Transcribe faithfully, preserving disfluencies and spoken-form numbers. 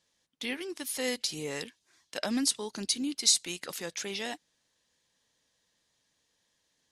During the third year, the omens will continue to speak of your treasure